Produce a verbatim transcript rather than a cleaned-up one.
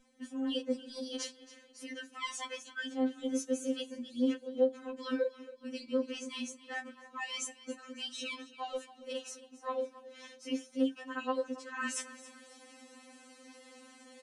Only the niche. So the price of it might have been specific and the local problem with a new business that requires the combination of these people. So think about the task.